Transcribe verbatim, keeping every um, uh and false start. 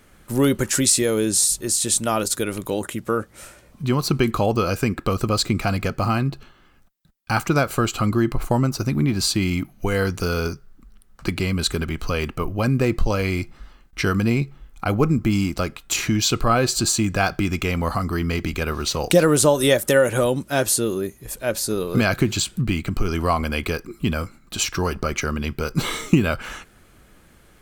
Rui Patricio is is just not as good of a goalkeeper. Do you know what's a big call that I think both of us can kind of get behind? After that first Hungary performance, I think we need to see where the the game is going to be played. But when they play Germany, I wouldn't be like too surprised to see that be the game where Hungary maybe get a result. Get a result, yeah, if they're at home. Absolutely. If, absolutely. I mean, I could just be completely wrong and they get, you know, destroyed by Germany, but, you know.